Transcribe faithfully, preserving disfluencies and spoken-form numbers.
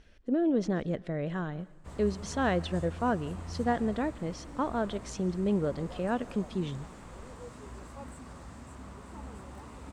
The moon was not yet very high. It was besides rather foggy, so that in the darkness all objects seemed mingled in chaotic confusion.